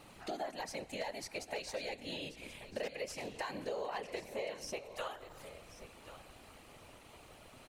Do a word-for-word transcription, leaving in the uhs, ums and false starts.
todas las entidades que estáis hoy aquí representando al tercer sector.